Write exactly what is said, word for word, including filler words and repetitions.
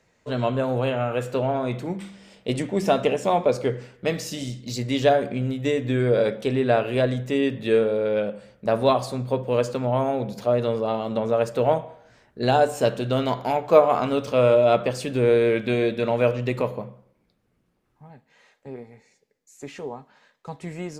J'aimerais bien ouvrir un restaurant et tout. Et du coup, c'est intéressant parce que même si j'ai déjà une idée de euh, quelle est la réalité de, d'avoir son propre restaurant ou de travailler dans un, dans un restaurant, là, ça te donne encore un autre euh, aperçu de, de, de l'envers du décor, quoi. Ouais. Mais c'est chaud, hein. Quand tu vises